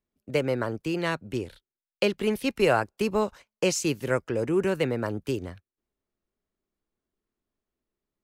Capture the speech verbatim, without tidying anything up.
de memantina bir. El principio activo es hidrocloruro de memantina.